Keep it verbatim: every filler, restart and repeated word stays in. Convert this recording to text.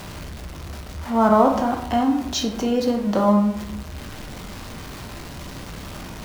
ворота м четыре дон